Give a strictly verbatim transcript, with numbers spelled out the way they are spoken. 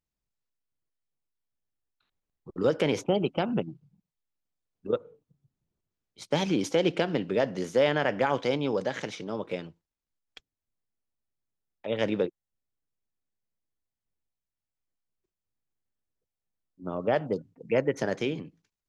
الواد كان يستاهل يكمل. الواد يستاهل يستاهل يكمل بجد. ازاي انا ارجعه تاني وادخل الشناوي مكانه؟ حاجه غريبه جدا. ما هو جدد جدد سنتين.